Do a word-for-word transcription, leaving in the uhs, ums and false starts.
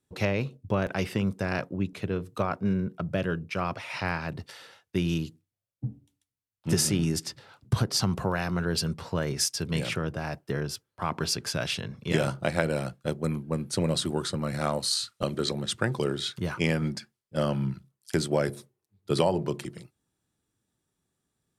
okay, but I think that we could have gotten a better job had the deceased mm-hmm. put some parameters in place to make yeah. sure that there's proper succession. Yeah, yeah I had a, when when someone else who works on my house um, does all my sprinklers, yeah. and um, his wife does all the bookkeeping.